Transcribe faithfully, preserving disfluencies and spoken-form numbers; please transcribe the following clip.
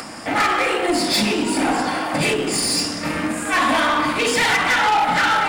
And my name is Jesus. Peace. Uh-huh. He said, I got all power